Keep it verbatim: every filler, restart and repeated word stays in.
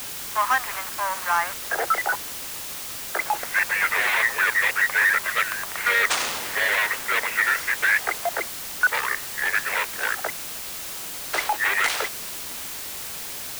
four hundred four right.